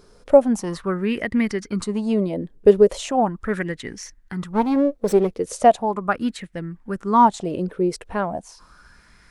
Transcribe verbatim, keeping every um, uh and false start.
Provinces were readmitted into the Union, but with shorn privileges, and William was elected stadtholder by each of them with largely increased powers.